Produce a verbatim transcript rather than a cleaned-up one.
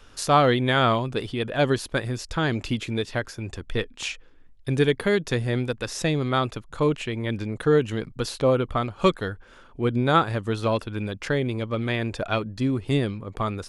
sorry now that he had ever spent his time teaching the Texan to pitch, and it occurred to him that the same amount of coaching and encouragement bestowed upon Hooker would not have resulted in the training of a man to outdo him upon the